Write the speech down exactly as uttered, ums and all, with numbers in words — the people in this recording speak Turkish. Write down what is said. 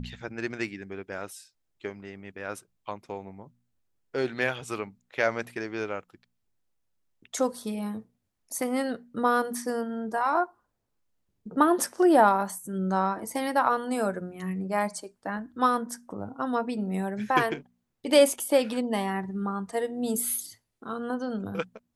Kefenlerimi de giydim, böyle beyaz gömleğimi, beyaz pantolonumu. Ölmeye hazırım. Kıyamet gelebilir artık. Çok iyi. Senin mantığında mantıklı ya aslında. Seni de anlıyorum yani gerçekten. Mantıklı ama bilmiyorum. Ben bir de eski sevgilimle yerdim mantarı mis. Anladın mı?